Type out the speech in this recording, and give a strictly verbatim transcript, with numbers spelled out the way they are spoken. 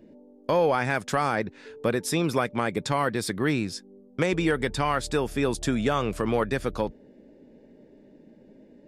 Oh, I have tried, but it seems like my guitar disagrees. Maybe your guitar still feels too young for more difficult